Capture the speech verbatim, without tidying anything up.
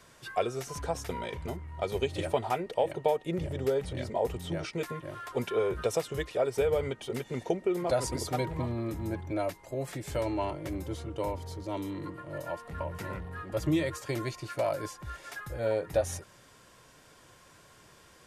Alles ist das Custom-Made, ne? Also richtig ja. von Hand aufgebaut, ja. individuell ja. zu diesem Auto zugeschnitten. Ja. Ja. Und äh, das hast du wirklich alles selber mit, mit einem Kumpel gemacht? Das mit ist mit, ein, mit einer Profifirma in Düsseldorf zusammen äh, aufgebaut. Ne? Was mir extrem wichtig war, ist, äh, dass